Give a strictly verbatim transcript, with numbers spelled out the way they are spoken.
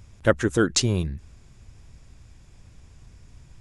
Chapter thirteen.